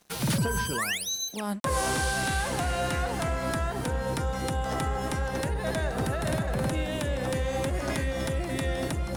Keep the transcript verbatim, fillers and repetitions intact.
Socialize. One.